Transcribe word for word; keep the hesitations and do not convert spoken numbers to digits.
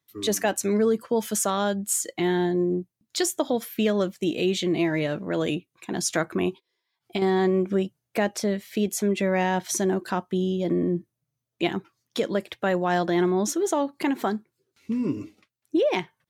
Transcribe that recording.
just got some really cool facades, and just the whole feel of the Asian area really kind of struck me. And we got to feed some giraffes and okapi and, yeah, get licked by wild animals. It was all kind of fun. Hmm. Yeah.